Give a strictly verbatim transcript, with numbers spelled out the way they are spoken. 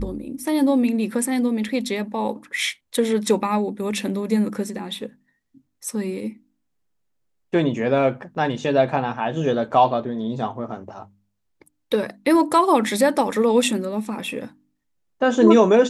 多名，三千多名理科三千多名可以直接报是就是九八五，比如成都电子科技大学。所以就你觉得，那你现在看来还是觉得高考对你影响会很大？对，因为高考直接导致了我选择了法学。但是你有没有